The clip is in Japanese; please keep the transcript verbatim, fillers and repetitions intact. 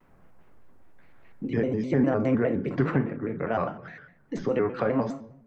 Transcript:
で、一緒に何年ぐらいでビットコインが来るから、でそれを買います。